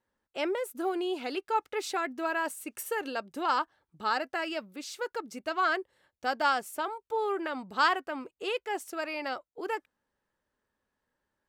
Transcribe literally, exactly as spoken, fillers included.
M S Dhoni helicopter shot द्वारा sixer लब्ध्वा भारताय विश्वकप् जितवान् तदा सम्पूर्णं भारतम् एकस्वरेण उदगायत्।